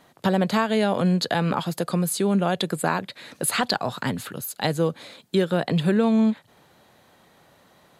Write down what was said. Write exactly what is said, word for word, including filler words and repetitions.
Parlamentarier und ähm, auch aus der Kommission Leute gesagt, es hatte auch Einfluss. Also ihre Enthüllungen